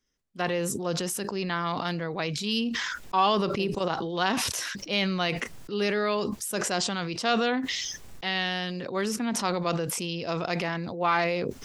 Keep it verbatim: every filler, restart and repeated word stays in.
that is logistically now under Y G, all the people that left in like literal succession of each other. And we're just going to talk about the tea of, again, why